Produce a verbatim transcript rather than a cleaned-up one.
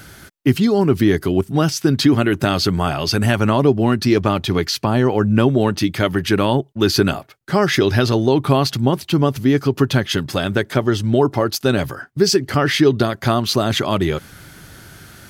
If you own a vehicle with less than two hundred thousand miles and have an auto warranty about to expire or no warranty coverage at all, listen up. CarShield has a low-cost month-to-month vehicle protection plan that covers more parts than ever. Visit carshield dot com slash audio.